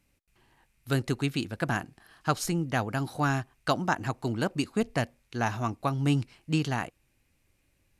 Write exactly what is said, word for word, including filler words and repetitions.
Vâng, thưa quý vị và các bạn, học sinh Đào Đăng Khoa cõng bạn học cùng lớp bị khuyết tật là Hoàng Quang Minh đi lại